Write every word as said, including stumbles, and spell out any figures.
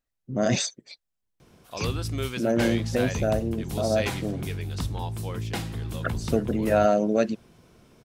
Nice. Although this move isn't very exciting, it will save you from giving a small fortune to your local sobre a lua de